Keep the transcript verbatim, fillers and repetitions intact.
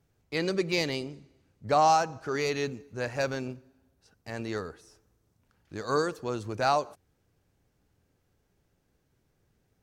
In the beginning, God created the heaven and the earth. The earth was without